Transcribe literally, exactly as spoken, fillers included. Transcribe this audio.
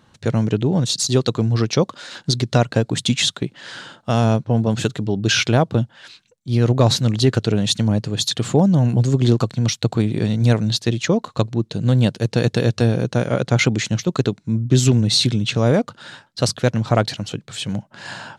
в первом ряду, он сидел такой мужичок с гитаркой акустической, а, по-моему, он все-таки был без шляпы, и ругался на людей, которые снимают его с телефона. Он, он выглядел как немножко такой нервный старичок, как будто, но нет, это, это, это, это, это ошибочная штука, это безумно сильный человек со скверным характером, судя по всему.